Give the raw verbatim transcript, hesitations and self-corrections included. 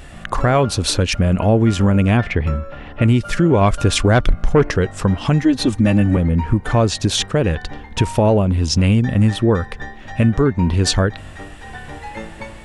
crowds of such men always running after him, and he threw off this rapid portrait from hundreds of men and women who caused discredit to fall on his name and his work, and burdened his heart.